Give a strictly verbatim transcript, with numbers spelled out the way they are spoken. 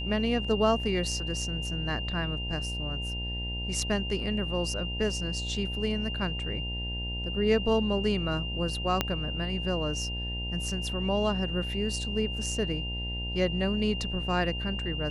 many of the wealthier citizens in that time of pestilence. He spent the intervals of business chiefly in the country. The agreeable Molema was welcome at many villas, and since Romola had refused to leave the city, he had no need to provide a country residence.